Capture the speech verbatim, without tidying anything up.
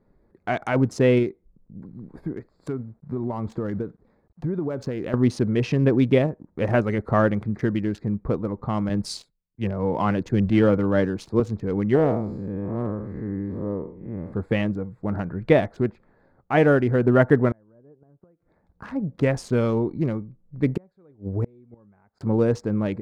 I, I would say, it's a long story, but through the website, every submission that we get, it has like a card, and contributors can put little comments, you know, on it to endear other writers to listen to it. When you're for fans of one hundred gecs, which I'd already heard the record when I read it, and I was like, I guess so. You know, the gecs are like way more maximalist, and like